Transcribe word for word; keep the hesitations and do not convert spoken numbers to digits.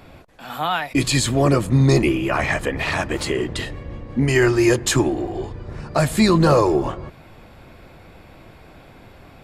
Hi. It is one of many I have inhabited. Merely a tool. I feel no